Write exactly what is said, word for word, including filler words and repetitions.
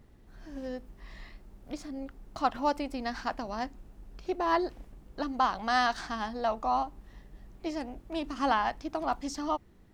คือดิฉันขอโทษจริงๆนะคะแต่ว่าที่บ้านลำบากมากค่ะแล้วก็ดิฉันมีภาระที่ต้องรับผิดชอบ